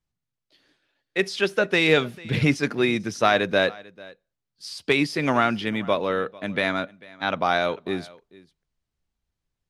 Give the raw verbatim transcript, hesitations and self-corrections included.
It's just that they have basically decided that spacing around Jimmy Butler and Bam Adebayo is